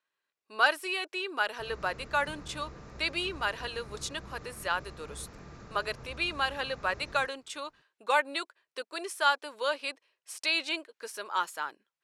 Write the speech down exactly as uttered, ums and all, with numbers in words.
مرضیٲتی مرحلہٕ بدِ كڈُن چھُ طبی مرحلہٕ وٕچھنہٕ کھۄتہٕ زیادٕ دُرُست، مگر طبی مرحلہٕ بدِ كڈُن چھُ گۄڈنیُک تہٕ کُنہِ ساتہٕ وٲحِد سٹیجنگ قٕسم آسان۔